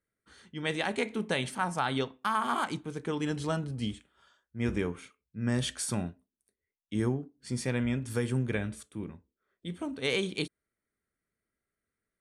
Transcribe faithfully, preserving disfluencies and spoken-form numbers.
E o médico, ah, o que é que tu tens? Faz A. E ele, ah! E depois a Carolina Deslandes diz, meu Deus, mas que som. Eu, sinceramente, vejo um grande futuro. E pronto, é, é, é